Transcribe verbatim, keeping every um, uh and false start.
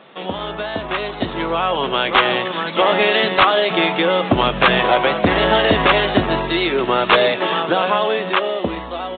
One bad bitch and she ride with my gang. Smoking and thought it get good for my pain. I bet ten hundred bands just to see you, my babe. Know how we do it.